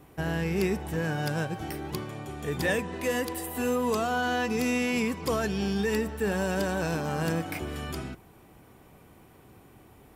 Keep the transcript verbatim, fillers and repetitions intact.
دقت ثواني طلتك